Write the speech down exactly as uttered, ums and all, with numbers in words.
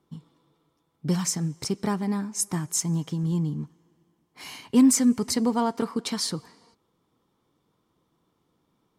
Byla jsem připravena stát se někým jiným. Jen jsem potřebovala trochu času.